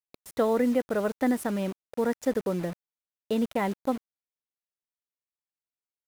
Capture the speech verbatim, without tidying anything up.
സ്റ്റോറിന്റെ പ്രവർത്തനസമയം കുറച്ചതുകൊണ്ട് എനിക്ക് അൽപ്പം